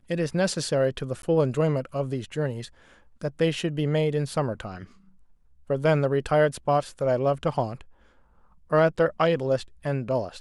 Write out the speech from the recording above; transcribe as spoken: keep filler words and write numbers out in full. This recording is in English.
It is necessary to the full enjoyment of these journeys that they should be made in summertime, for then the retired spots that I love to haunt are at their idlest and dullest.